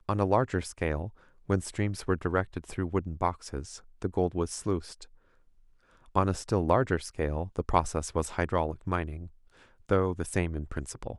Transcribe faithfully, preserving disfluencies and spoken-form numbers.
On a larger scale, when streams were directed through wooden boxes, the gold was sluiced. On a still larger scale, the process was hydraulic mining, though the same in principle.